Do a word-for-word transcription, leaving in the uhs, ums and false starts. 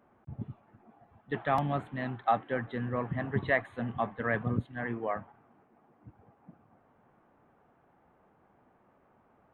The town was named after General Henry Jackson of the Revolutionary War.